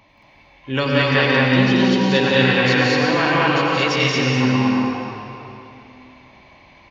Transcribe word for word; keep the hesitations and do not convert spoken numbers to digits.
Los decretismos de la generación nueva es ese fenómeno.